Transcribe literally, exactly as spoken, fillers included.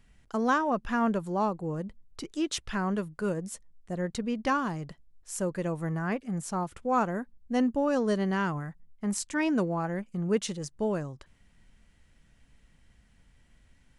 Allow a pound of logwood to each pound of goods that are to be dyed. Soak it overnight in soft water, then boil it an hour, and strain the water in which it is boiled.